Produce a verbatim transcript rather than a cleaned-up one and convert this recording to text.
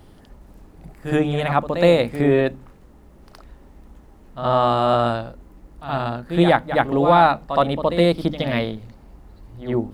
คืออย่างนี้นะครับโปเต้คือเอ่อคืออยากอยากรู้ว่าตอนนี้โปเต้คิดยังไงอยู่